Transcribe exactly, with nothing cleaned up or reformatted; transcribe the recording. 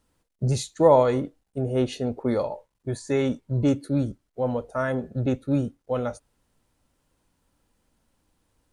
Destroy in Haitian Creole. You say détruit. One more time, détruit. One last